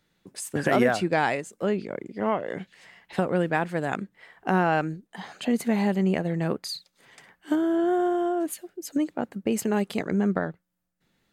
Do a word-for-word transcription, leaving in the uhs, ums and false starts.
those other yeah. two guys. Oh, yeah, yeah. I felt really bad for them. Um, I'm trying to see if I had any other notes. Uh, so, something about the basement. Oh, I can't remember.